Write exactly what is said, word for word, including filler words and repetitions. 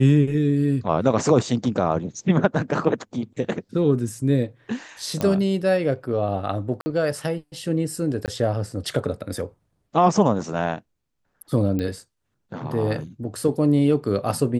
ええ、はい。なんかすごい親近感あります。今なんかこうやって聞いて。そうですね。シドはい。ニー大学は、あ僕が最初に住んでたシェアハウスの近くだったんですよ。ああ、そうなんですね。そうなんです。で、はい。僕そこによく遊び